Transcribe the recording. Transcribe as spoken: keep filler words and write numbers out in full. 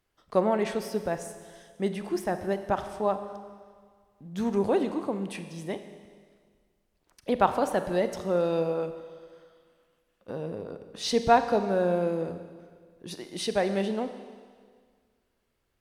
comment les choses se passent. Mais du coup, ça peut être parfois douloureux, du coup, comme tu le disais. Et parfois, ça peut être, euh, euh, je sais pas, comme, euh, je sais pas, imaginons,